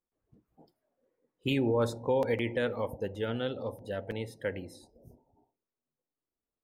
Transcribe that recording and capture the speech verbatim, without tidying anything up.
He was co-editor of the "Journal of Japanese Studies".